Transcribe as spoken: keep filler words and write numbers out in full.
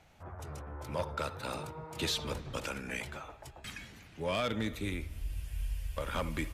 मौका था किस्मत बदलने का। वो आर्मी थी और हम भी